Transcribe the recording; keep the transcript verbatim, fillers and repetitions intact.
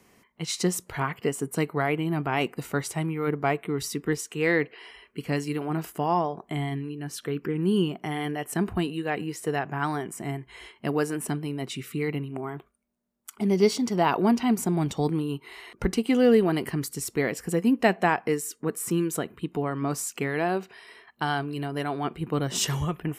It's just practice. It's like riding a bike. The first time you rode a bike, you were super scared because you didn't want to fall and, you know, scrape your knee. And at some point you got used to that balance and it wasn't something that you feared anymore. In addition to that, one time someone told me, particularly when it comes to spirits, because I think that that is what seems like people are most scared of. Um, you know, they don't want people to show up in